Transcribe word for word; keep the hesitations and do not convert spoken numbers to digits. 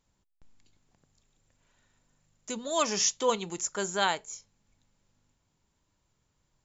ты можешь что нибудь сказать